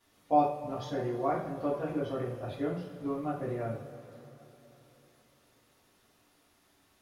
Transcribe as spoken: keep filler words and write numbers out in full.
Pot no ser igual en totes les orientacions d'un material.